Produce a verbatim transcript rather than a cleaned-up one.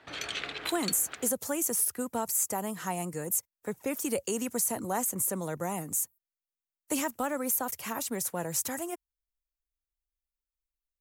Quince is a place to scoop up stunning high-end goods for fifty to eighty percent less than similar brands. They have buttery soft cashmere sweaters starting at